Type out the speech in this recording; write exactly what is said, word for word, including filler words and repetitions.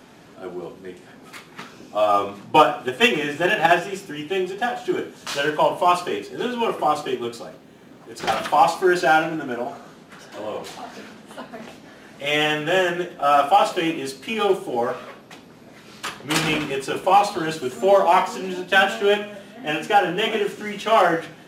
I will, maybe I will. Um, but the thing is, then it has these three things attached to it that are called phosphates. And this is what a phosphate looks like. It's got a phosphorus atom in the middle. Hello. And then uh, phosphate is P O four, meaning it's a phosphorus with four oxygens attached to it, and it's got a negative three charge,